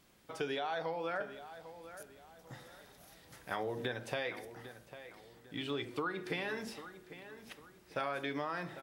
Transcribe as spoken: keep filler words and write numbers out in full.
To the eye hole there. And we're going to take usually three pins. That's how I do mine.